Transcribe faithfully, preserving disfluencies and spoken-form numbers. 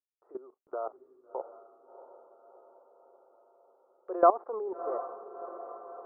to the full. But it also means this.